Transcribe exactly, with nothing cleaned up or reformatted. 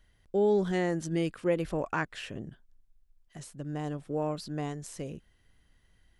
All hands make ready for action, as the man-of-war's men say.